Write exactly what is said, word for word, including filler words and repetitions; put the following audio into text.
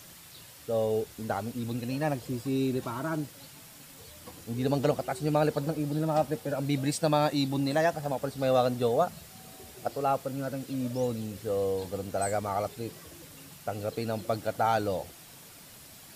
So, yung daming ibon kanina, nagsisiliparan. Hindi naman galong kataas yung mga lipad ng ibon nila mga kapre, pero ang bibris na mga ibon nila yan, kasama pa rin si Mayawakan Jowa. At wala pa rin natin ibon. So, ganoon talaga mga kalapit. Tanggapin ang pagkatalo.